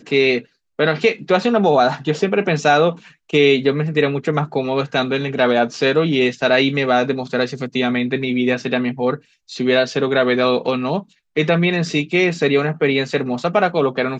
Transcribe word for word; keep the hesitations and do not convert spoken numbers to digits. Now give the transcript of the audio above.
que, bueno, es que tú haces una bobada. Yo siempre he pensado que yo me sentiría mucho más cómodo estando en la gravedad cero y estar ahí me va a demostrar si efectivamente mi vida sería mejor si hubiera cero gravedad o, o no. Y también en sí que sería una experiencia hermosa para colocar en un